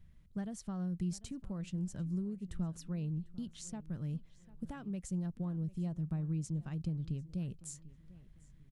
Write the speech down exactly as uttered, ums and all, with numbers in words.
Let us follow these two portions of Louis the twelfth's reign, each separately, without mixing up one with the other by reason of identity of dates.